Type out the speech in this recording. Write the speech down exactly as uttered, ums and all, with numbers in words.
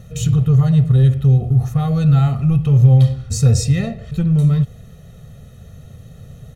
przygotowanie projektu uchwały na lutową sesję. W tym momencie